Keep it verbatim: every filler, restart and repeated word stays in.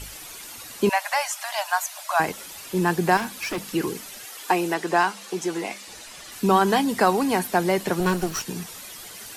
Иногда история нас пугает, иногда шокирует, а иногда удивляет. Но она никого не оставляет равнодушными.